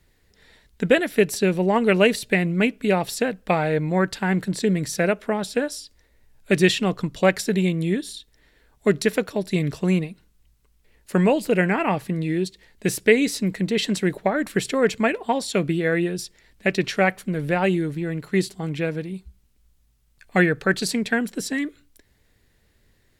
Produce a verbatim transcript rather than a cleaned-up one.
The benefits of a longer lifespan might be offset by a more time-consuming setup process, additional complexity in use, or difficulty in cleaning. For molds that are not often used, the space and conditions required for storage might also be areas that detract from the value of your increased longevity. Are your purchasing terms the same?